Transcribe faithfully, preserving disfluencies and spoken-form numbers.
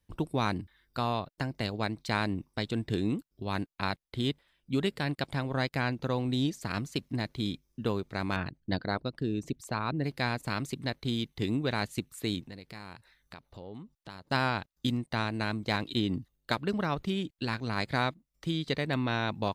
ทุกวันก็ตั้งแต่วันจันทร์ไปจนถึงวันอาทิตย์อยู่ด้วยกันกับทางรายการตรงนี้สามสิบนาทีโดยประมาณนะครับก็คือ สิบสามนาฬิกาสามสิบนาทีถึงเวลา สิบสี่นาฬิกากับผมตาตาอินตานามยางอินกับเรื่องราวที่หลากหลายครับที่จะได้นำมาบอก